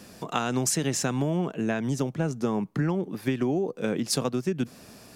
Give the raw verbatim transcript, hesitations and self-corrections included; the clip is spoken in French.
a annoncé récemment la mise en place d'un plan vélo. Euh, il sera doté de